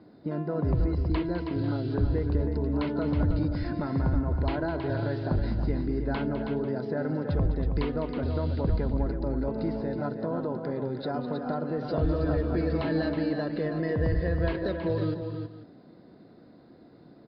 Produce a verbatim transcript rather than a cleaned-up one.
Siendo difícil así más desde que tú no estás aquí. Mamá no para de rezar, si en vida no pude hacer mucho te pido perdón porque muerto lo quise dar todo, pero ya fue tarde. Solo le pido a la vida que me deje verte por